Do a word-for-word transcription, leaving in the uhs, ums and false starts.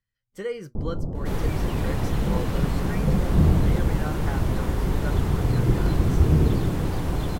Today's Bloodsport tips and tricks involve those strange things you may or may not have noticed about your guns.